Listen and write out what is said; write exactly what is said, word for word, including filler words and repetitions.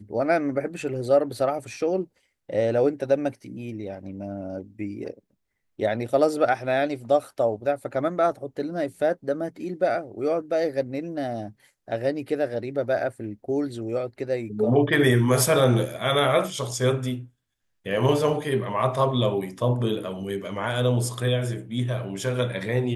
وانا ما بحبش الهزار بصراحه في الشغل. آه، لو انت دمك تقيل يعني ما بي يعني خلاص بقى احنا يعني في ضغطه وبتاع، فكمان بقى هتحط لنا افات دمها تقيل بقى ويقعد بقى يغني لنا اغاني كده غريبه بقى في الكولز ويقعد كده يكرر. وممكن ي- مثلا انا عارف الشخصيات دي، يعني مثلا ممكن يبقى معاه طبلة ويطبل، او يبقى معاه آلة موسيقية يعزف بيها او يشغل اغاني